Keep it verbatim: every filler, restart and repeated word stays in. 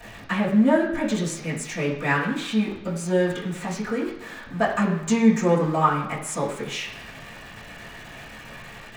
"I have no prejudice against trade brownie," she observed emphatically, "but I do draw the line at saltfish."